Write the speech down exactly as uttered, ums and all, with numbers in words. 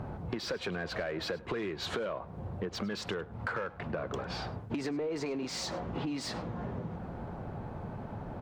He's such a nice guy. He said, please, Phil, it's Mister Kirk Douglas. He's amazing, and he's he's